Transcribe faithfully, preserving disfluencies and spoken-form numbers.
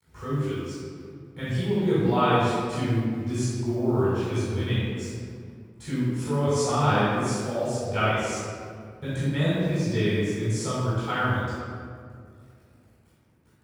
approaches, and he will be obliged to disgorge his winnings, to throw aside his false dice, and to end his days in some retirement.